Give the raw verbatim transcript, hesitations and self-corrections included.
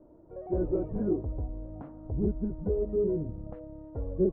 As I do with this moment.